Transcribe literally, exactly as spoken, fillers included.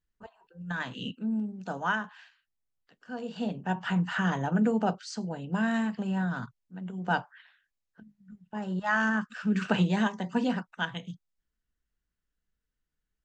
ว่าอยู่ตรงไหนอืมแต่ว่าเคยเห็นแบบผ่านๆแล้วมันดูแบบสวยมากเลยอ่ะมันดูแบบดูไปยากดูไปยากแต่ก็อยากไป